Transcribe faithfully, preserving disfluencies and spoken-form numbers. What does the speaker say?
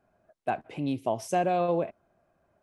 that pingy falsetto